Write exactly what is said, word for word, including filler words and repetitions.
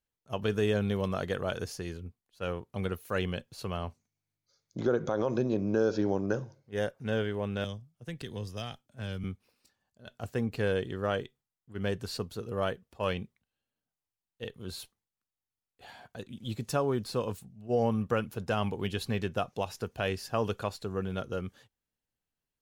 I'll be the only one that I get right this season. So I'm going to frame it somehow. You got it bang on, didn't you? Nervy one nil. Yeah, nervy one nil. I think it was that. Um, I think uh, you're right. We made the subs at the right point. It was... You could tell we'd sort of worn Brentford down, but we just needed that blast of pace. Held Acosta running at them.